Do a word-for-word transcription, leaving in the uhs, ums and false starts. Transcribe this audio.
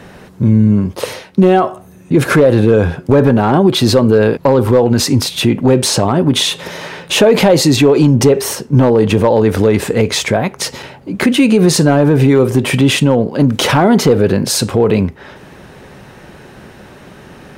Mm. Now, you've created a webinar which is on the Olive Wellness Institute website, which showcases your in-depth knowledge of olive leaf extract. Could you give us an overview of the traditional and current evidence supporting